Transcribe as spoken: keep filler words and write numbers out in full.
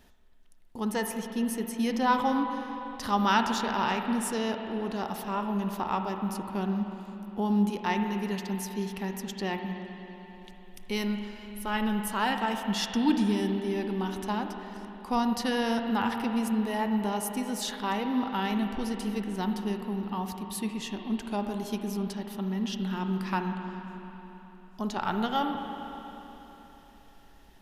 Grundsätzlich ging es jetzt hier darum, traumatische Ereignisse oder Erfahrungen verarbeiten zu können, um die eigene Widerstandsfähigkeit zu stärken. In seinen zahlreichen Studien, die er gemacht hat, konnte nachgewiesen werden, dass dieses Schreiben eine positive Gesamtwirkung auf die psychische und körperliche Gesundheit von Menschen haben kann. Unter anderem